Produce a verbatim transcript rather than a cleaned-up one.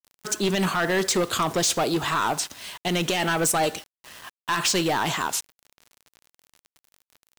even harder to accomplish what you have? And again, I was like, actually, yeah, I have.